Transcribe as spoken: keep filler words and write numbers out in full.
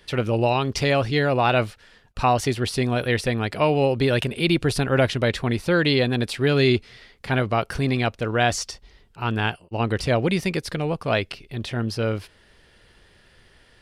sort of the long tail here. A lot of policies we're seeing lately are saying like, oh, well, it'll be like an eighty percent reduction by twenty thirty. And then it's really kind of about cleaning up the rest on that longer tail. What do you think it's going to look like in terms of